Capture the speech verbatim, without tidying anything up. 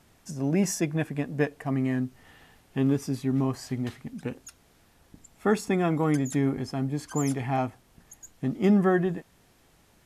This is the least significant bit coming in, and this is your most significant bit. First thing I'm going to do is I'm just going to have an inverted